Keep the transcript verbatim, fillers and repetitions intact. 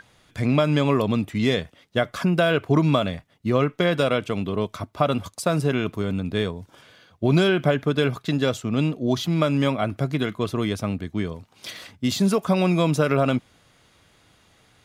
백만 명을 넘은 뒤에 약 한 달 보름 만에 십 배에 달할 정도로 가파른 확산세를 보였는데요. 오늘 발표될 확진자 수는 오십만 명 안팎이 될 것으로 예상되고요. 이 신속 항원 검사를 하는